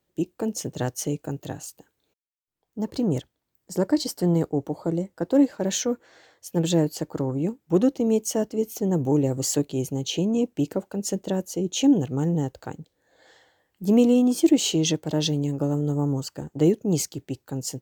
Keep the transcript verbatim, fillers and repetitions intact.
пик концентрации контраста. Например, злокачественные опухоли, которые хорошо снабжаются кровью, будут иметь, соответственно, более высокие значения пиков концентрации, чем нормальная ткань. Демиелинизирующие же поражения головного мозга дают низкий пик концентрации.